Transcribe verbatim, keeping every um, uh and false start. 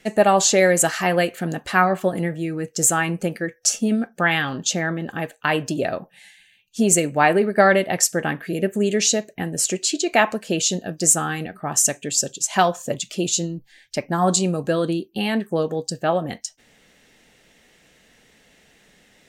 that I'll share is a highlight from the powerful interview with design thinker Tim Brown, chairman of IDEO. He's a widely regarded expert on creative leadership and the strategic application of design across sectors such as health, education, technology, mobility, and global development.